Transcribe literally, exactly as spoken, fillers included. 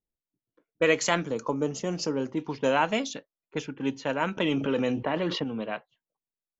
Per exemple, convencions sobre el tipus de dades que s'utilitzaran per implementar els enumerats.